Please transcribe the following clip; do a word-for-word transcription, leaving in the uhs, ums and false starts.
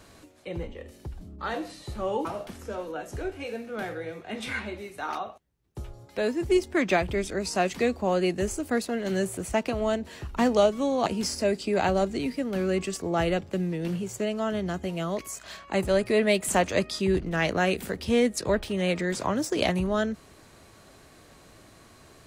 images. I'm so out, so let's go take them to my room and try these out. Both of these projectors are such good quality. This is the first one and this is the second one. I love the light. He's so cute. I love that you can literally just light up the moon he's sitting on and nothing else. I feel like it would make such a cute nightlight for kids or teenagers, honestly anyone.